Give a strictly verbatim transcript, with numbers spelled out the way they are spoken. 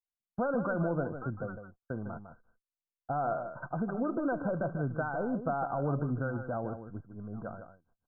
Brown and grey more than it should be, pretty much. Uh, I think it would have been okay back in the day, but I would have been very jealous with Jimmy Jones.